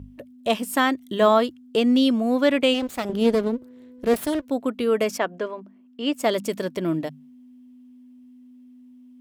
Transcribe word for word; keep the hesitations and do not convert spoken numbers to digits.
എഹ്സാൻ, ലോയ് എന്നീ മൂവരുടെയും സംഗീതവും റസൂൽ പൂക്കുട്ടിയുടെ ശബ്ദവും ഈ ചലച്ചിത്രത്തിനുണ്ട്.